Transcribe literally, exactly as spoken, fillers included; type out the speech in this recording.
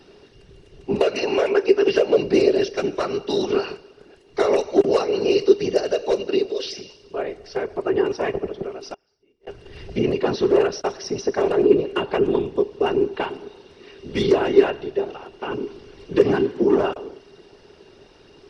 Bagaimana kita bisa membereskan Pantura kalau uangnya itu tidak ada kontribusi? Baik, saya, pertanyaan saya kepada saudara saksi. Ini kan saudara saksi sekarang ini akan membebankan biaya di daratan dengan pulau.